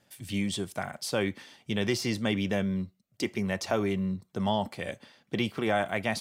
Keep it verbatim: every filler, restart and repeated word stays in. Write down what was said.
views of that. So, you know, this is maybe them dipping their toe in the market. But equally, I, I guess